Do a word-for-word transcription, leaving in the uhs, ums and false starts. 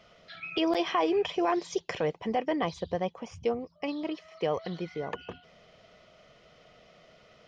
I leihau ryw ansicrwydd penderfynais y byddai cwestiwn enghreifftiol yn fuddiol